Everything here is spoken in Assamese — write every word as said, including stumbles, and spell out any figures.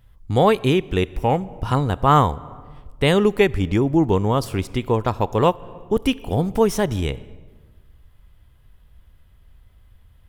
মই এই প্লেটফৰ্ম ভাল নাপাওঁ। তেওঁলোকে ভিডিঅ'বোৰ বনোৱা সৃষ্টিকৰ্তাসকলক অতি কম পইচা দিয়ে।